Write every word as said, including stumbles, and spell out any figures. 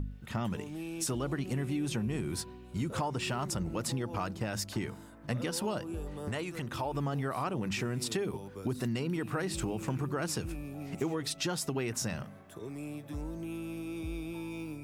Comedy, celebrity interviews, or news, you call the shots on what's in your podcast queue. And guess what? Now you can call them on your auto insurance too with the Name Your Price tool from Progressive. It works just the way it sounds.